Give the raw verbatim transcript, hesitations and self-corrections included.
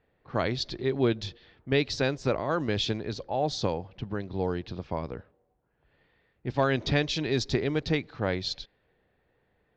Christ, it would make sense that our mission is also to bring glory to the Father. If our intention is to imitate Christ,